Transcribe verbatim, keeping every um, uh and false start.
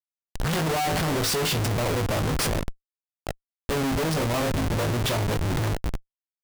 I have a lot of conversations about what that looks like. And there's a lot of people that reach out that we have.